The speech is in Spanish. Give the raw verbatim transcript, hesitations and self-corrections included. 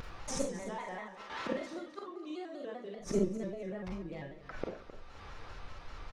Resultó un día durante la Segunda Guerra Mundial.